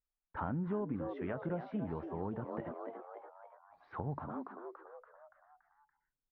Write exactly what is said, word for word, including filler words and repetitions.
誕生日の主役らしい装いだって。そうかな。